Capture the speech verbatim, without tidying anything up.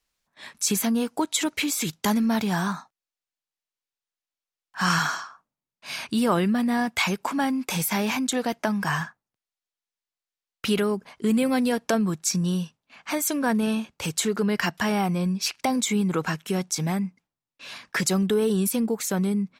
지상에 꽃으로 필 수 있다는 말이야. 아, 이 얼마나 달콤한 대사의 한 줄 같던가. 비록 은행원이었던 모친이 한순간에 대출금을 갚아야 하는 식당 주인으로 바뀌었지만 그 정도의 인생 곡선은